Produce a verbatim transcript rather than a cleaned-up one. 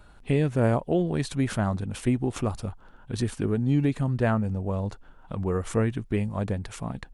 Here they are always to be found in a feeble flutter, as if they were newly come down in the world, and were afraid of being identified.